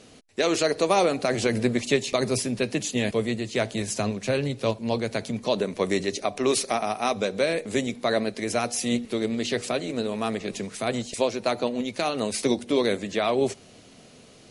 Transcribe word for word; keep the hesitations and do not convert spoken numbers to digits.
Ja już żartowałem tak, że gdyby chcieć bardzo syntetycznie powiedzieć, jaki jest stan uczelni, to mogę takim kodem powiedzieć A plus, A A A, B B, wynik parametryzacji, którym my się chwalimy, no mamy się czym chwalić, tworzy taką unikalną strukturę wydziałów.